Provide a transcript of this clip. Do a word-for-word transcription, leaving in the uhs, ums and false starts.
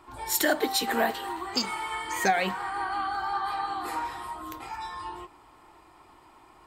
Stop it, Shigaraki. Sorry.